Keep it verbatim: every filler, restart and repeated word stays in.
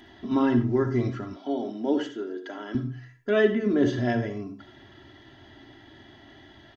mind working from home most of the time, but I do miss having